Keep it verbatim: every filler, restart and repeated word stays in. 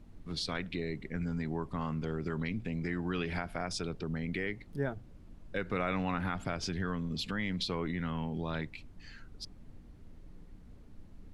a side gig and then they work on their their main thing. They really half-ass it at their main gig. Yeah. But I don't want to half-ass it here on the stream. So, you know, like